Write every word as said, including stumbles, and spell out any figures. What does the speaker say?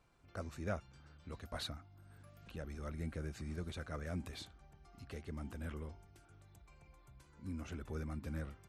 caducidad. Lo que pasa que ha habido alguien que ha decidido que se acabe antes y que hay que mantenerlo y no se le puede mantener